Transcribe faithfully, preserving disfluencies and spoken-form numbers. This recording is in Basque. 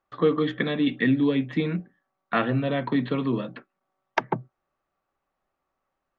ekoizpenari heldu aitzin, agendarako hitzordu bat.